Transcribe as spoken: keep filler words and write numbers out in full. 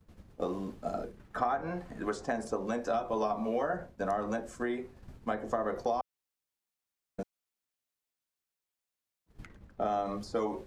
uh, cotton, which tends to lint up a lot more than our lint-free microfiber cloth. Um, so